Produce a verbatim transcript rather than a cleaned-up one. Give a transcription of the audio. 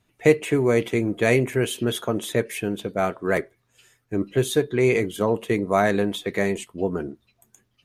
perpetuating dangerous misconceptions about rape, implicitly exalting violence against women.